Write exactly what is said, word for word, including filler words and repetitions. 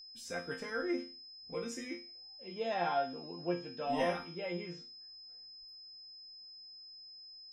secretary? What is he? Yeah, with the dog. Yeah, yeah he's...